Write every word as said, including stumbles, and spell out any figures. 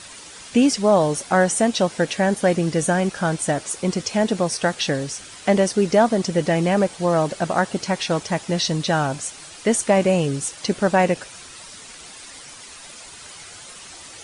These roles are essential for translating design concepts into tangible structures, and as we delve into the dynamic world of architectural technician jobs, this guide aims to provide a